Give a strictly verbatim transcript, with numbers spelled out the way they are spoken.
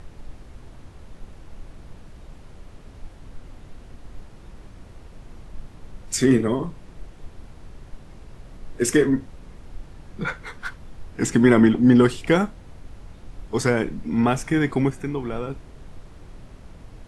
Sí, ¿no? Es que, es que mira, mi, mi lógica, o sea, más que de cómo estén dobladas,